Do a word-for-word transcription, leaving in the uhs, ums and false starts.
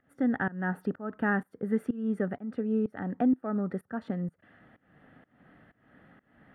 Nasty and Nasty podcast is a series of interviews and informal discussions